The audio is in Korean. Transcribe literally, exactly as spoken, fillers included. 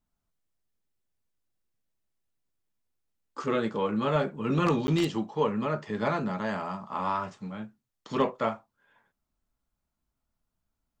그러니까 얼마나, 얼마나 운이 좋고 얼마나 대단한 나라야. 아, 정말 부럽다.